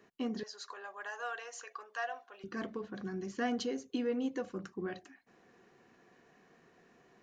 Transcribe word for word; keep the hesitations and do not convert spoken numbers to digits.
Entre sus colaboradores se contaron Policarpo Fernández Sánchez y Benito Fontcuberta.